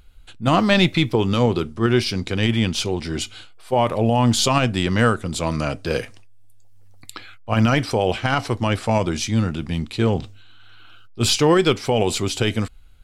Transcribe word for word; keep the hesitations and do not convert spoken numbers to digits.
Not many people know that British and Canadian soldiers fought alongside the Americans on that day. By nightfall, half of my father's unit had been killed. The story that follows was taken